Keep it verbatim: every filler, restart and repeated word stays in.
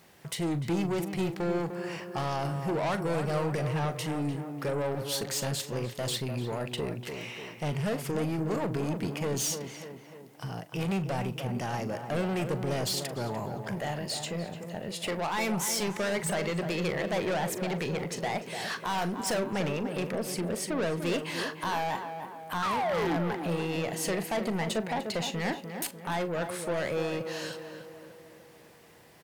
to be with people uh, who are growing old and how to grow old successfully if that's who you are too. And hopefully you will be, because Uh, anybody can die, but only the blessed grow old. That is true. That is true. Well, I am super excited to be here, that you asked me to be here today. Um, so my name, April Suva-Sarovi. Uh, I am a certified dementia practitioner. I work for a